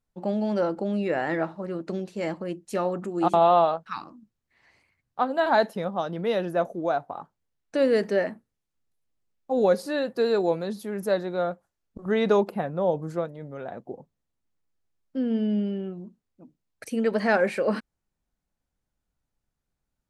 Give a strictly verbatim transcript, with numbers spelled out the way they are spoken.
公共的公园，然后就冬天会浇筑一些哦草。啊，那还挺好。你们也是在户外滑？对对对，我是，对对，我们就是在这个 Rideau Canal，不知道你有没有来过？嗯，听着不太耳熟。